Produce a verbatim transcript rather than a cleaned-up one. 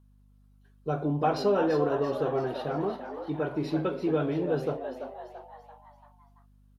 La comparsa de llauradors de Beneixama hi participa activament des de fa anys.